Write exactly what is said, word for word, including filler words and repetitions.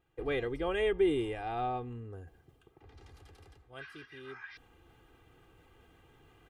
Wait, are we going A or B? Um, one T P.